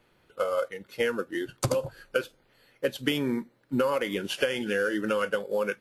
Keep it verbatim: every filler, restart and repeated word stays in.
uh, in camera views. Well, that's, it's being naughty and staying there, even though I don't want it